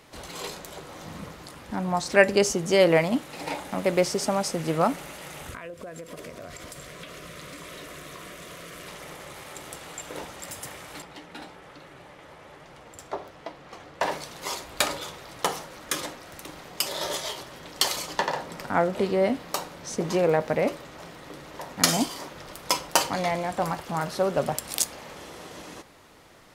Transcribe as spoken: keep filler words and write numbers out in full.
मसला टे सीझी आइलानी गोटे बेसी समय सीझ आलू को आगे पकईदे आलू टे सीझीगला आम अन्य टमाटर टमाटर सब दबा